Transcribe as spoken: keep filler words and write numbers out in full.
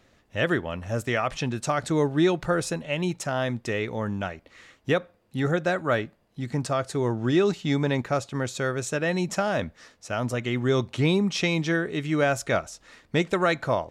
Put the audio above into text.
Everyone has the option to talk to a real person anytime, day or night. Yep, you heard that right. You can talk to a real human in customer service at any time. Sounds like a real game changer if you ask us. Make the right call.